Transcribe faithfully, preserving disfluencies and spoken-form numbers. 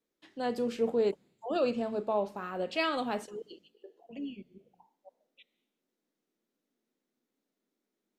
那就是会总有一天会爆发的。这样的话，其实也是不利于。